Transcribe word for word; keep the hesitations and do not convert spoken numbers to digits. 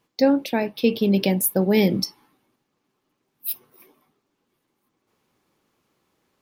Don't try kicking against the wind.